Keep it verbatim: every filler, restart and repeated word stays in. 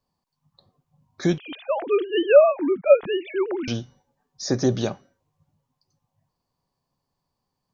Que du sang de vieillard le pavé fut rougi, c'était bien.